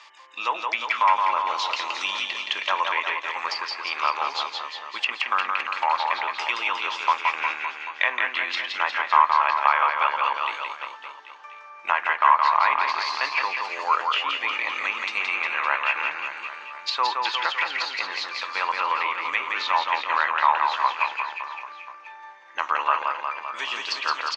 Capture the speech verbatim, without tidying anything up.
Low B COMP levels can lead to elevated homocysteine levels, which in turn can cause endothelial dysfunction and reduced nitric oxide bioavailability. Nitric oxide is essential for achieving and maintaining an erection, so disruptions in its availability may result in erectile dysfunction. Number eleven. Vision disturbance.